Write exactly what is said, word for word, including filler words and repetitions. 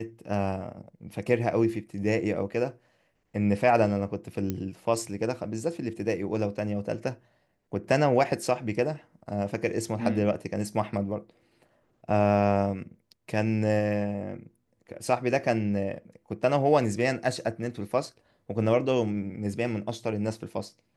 آه، فاكرها قوي في ابتدائي او كده. ان فعلا انا كنت في الفصل كده، خ- بالذات في الابتدائي اولى وتانية وتالتة. كنت انا وواحد صاحبي كده، آه، فاكر اسمه لحد امم. دلوقتي، كان اسمه احمد برضه. آه، كان آه، ك- صاحبي ده كان آه، كنت انا وهو نسبيا اشقى اتنين في الفصل، وكنا برضه نسبيا من اشطر الناس في الفصل.